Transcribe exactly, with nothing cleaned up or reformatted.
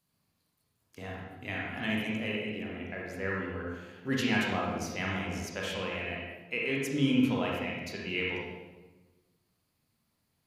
Yeah, yeah, and I think I you know, when I was there, we were reaching out to a lot of these families, especially, and it it it's meaningful, I think, to be able